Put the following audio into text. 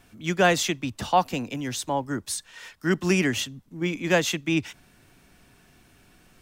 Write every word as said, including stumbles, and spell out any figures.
You guys should be talking in your small groups. Group leaders, should we, you guys should be